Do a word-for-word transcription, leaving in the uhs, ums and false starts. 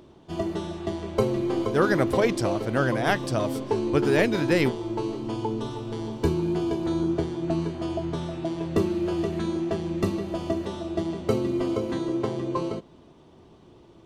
They're going to play tough and they're going to act tough, but at the end of the day,